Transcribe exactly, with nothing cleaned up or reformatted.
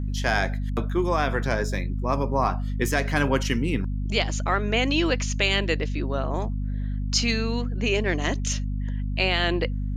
check. Google advertising, blah, blah, blah. Is that kind of what you mean? Yes. Our menu expanded, if you will, to the internet. And